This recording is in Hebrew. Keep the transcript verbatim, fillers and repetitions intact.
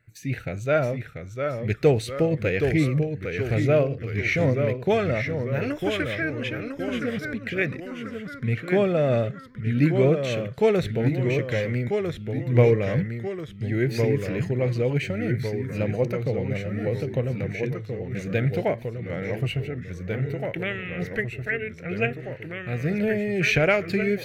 אפסי חזר, חזר בתור ספורט היחיד שחזר ראשון מכל ה... אני לא חושב שזה מספיק קרדיט. מכל הליגות של כל הספורטים שקיימים בעולם, יו אף סי הצליחו לחזור ראשונים, למרות הקורונה, למרות הכל הבולשיט, וזה די מטורף. אני לא חושב שזה די מטורף. מספיק קרדיט על זה. אז הנה, shout out to יו אף סי.